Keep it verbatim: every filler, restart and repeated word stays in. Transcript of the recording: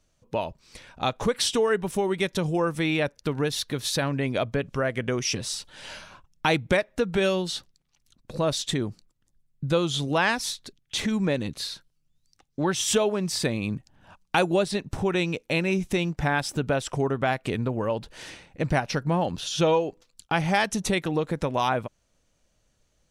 Ball. A quick story before we get to Horvey, at the risk of sounding a bit braggadocious. I bet the Bills plus two. Those last two minutes were so insane. I wasn't putting anything past the best quarterback in the world in Patrick Mahomes. So I had to take a look at the live.